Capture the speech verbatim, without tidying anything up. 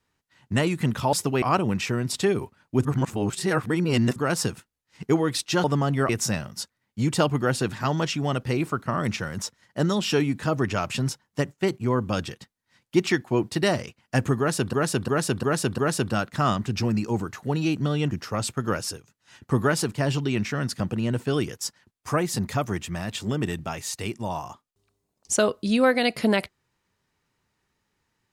Now you can call the way auto insurance too with Progressive. It works just them on your it sounds. You tell Progressive how much you want to pay for car insurance, and they'll show you coverage options that fit your budget. Get your quote today at Progressive, Progressive, Progressive, Progressive, Progressive dot com to join the over twenty-eight million who trust Progressive. Progressive Casualty Insurance Company and Affiliates. Price and coverage match limited by state law. So you are going to connect